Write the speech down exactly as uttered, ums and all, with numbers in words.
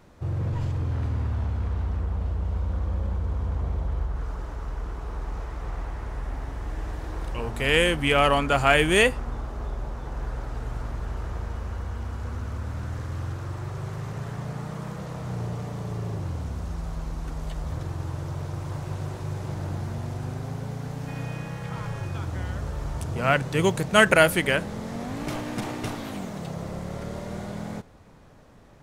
Okay, we are on the highway. यार देखो कितना ट्रैफिक है।